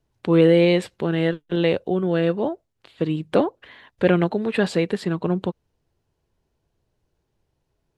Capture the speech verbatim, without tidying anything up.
Puedes ponerle un huevo frito, pero no con mucho aceite, sino con un poco